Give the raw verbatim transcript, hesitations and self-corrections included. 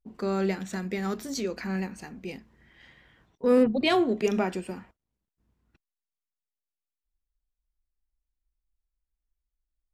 个两三遍，然后自己有看了两三遍，嗯，五点五遍吧，就算。